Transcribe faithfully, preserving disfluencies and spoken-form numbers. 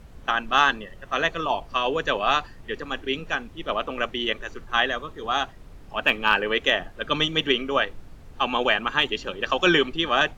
การบ้านเนี่ยตอนแรกก็หลอกเขาว่าจะว่าเดี๋ยวจะมาดื่มกันที่แบบว่าตรงระเบียงแต่สุดท้ายแล้วก็คือว่าขอแต่งงานเลยไว้แก่แล้วก็ไม่ไม่ดื่มด้วยเอามาแหวนมาให้เฉยๆแต่เขาก็ลืมที่ว่า